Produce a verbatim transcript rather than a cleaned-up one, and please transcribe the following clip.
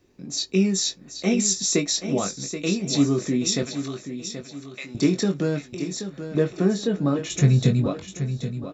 is S six one eight zero three seven. Date of birth is the first of March twenty twenty-one.